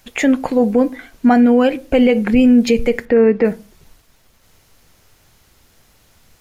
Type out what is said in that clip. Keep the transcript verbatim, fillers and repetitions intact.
үчүн клубун Мануэль Пелегрини жетектөөдө.